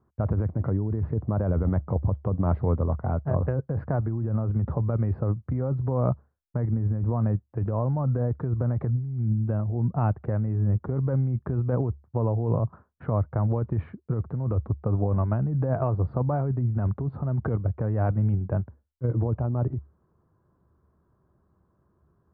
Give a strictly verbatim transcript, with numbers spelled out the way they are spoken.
Tehát ezeknek a jó részét már eleve megkaphattad más oldalak által. Ez, ez kb. Ugyanaz, mintha bemész a piacba, megnézni, hogy van egy, egy alma, de közben neked mindenhol át kell nézni körben, míg közben ott valahol a sarkán volt, és rögtön oda tudtad volna menni, de az a szabály, hogy így nem tudsz, hanem körbe kell járni minden. Voltál már itt?